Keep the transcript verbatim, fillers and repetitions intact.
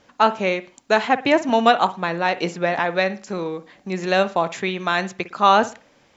Okay, the happiest moment of my life is when I went to New Zealand for three months because